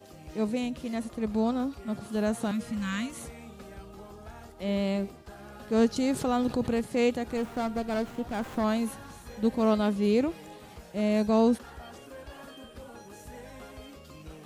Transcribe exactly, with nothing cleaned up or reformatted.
eu venho aqui nessa tribuna, nas considerações finais, é, que eu estive falando com o prefeito a questão das gratificações do coronavírus, é, igual